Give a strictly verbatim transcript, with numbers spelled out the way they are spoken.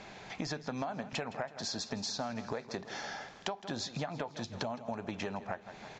is at the moment general practice has been so neglected. Doctors, young doctors don't want to be general practitioners.